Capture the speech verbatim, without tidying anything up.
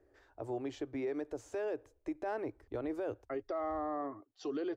עבור מי שביים את הסרט טיטניק, יוני ורט. הייתה צוללת